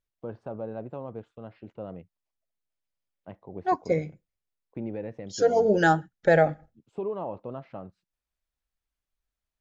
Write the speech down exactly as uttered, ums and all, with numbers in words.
per salvare la vita a una persona scelta da me. Ecco, questo è Ok, quello. Quindi, per esempio, solo una però. solo una volta, una chance.